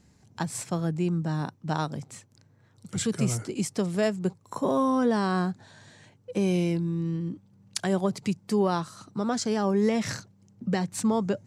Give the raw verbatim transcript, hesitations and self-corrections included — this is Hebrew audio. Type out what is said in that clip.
הספרדים בארץ. הוא פשוט הסתובב בכל העיירות פיתוח, ממש היה הולך בעצמו